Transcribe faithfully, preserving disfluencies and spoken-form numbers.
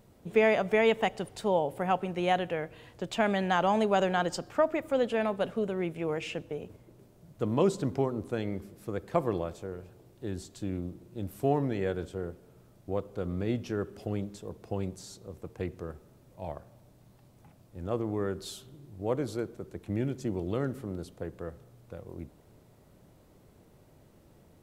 Very, a very effective tool for helping the editor determine not only whether or not it's appropriate for the journal, but who the reviewer should be. The most important thing for the cover letter is to inform the editor what the major point or points of the paper are. In other words, what is it that the community will learn from this paper that we